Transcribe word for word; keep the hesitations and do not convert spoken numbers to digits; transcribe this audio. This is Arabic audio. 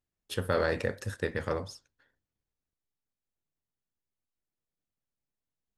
تشوفها بعد كده بتختفي خلاص.